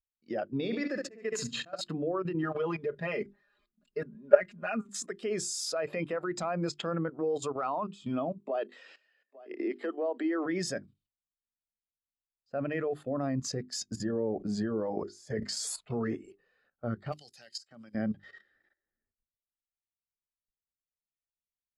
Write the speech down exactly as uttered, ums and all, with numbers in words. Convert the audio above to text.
Yeah, maybe the ticket's just more than you're willing to pay. It, that, that's the case, I think, every time this tournament rolls around, you know, but, but it could well be a reason. seven eight zero, four nine six, zero zero six three. A couple texts coming in.